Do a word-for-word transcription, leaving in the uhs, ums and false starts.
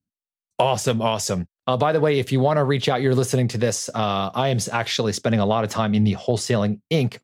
Awesome. Awesome. Uh, by the way, if you want to reach out, you're listening to this, uh, I am actually spending a lot of time in the Wholesaling Incorporated